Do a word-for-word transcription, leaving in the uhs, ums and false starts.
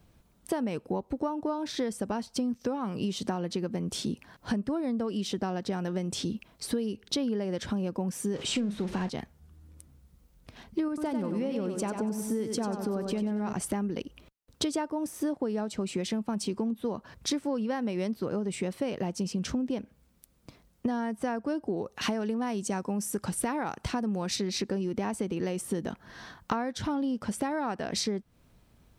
在美国，不光光是 Sebastian Thrun 意识到了这个问题，很多人都意识到了这样的问题，所以这一类的创业公司迅速发展。例如在纽约有一家公司叫做 General Assembly， 这家公司会要求学生放弃工作，支付一万美元左右的学费来进行充电。那在硅谷还有另外一家公司 Coursera， 它的模式是跟 Udacity 类似的，而创立 Coursera 的是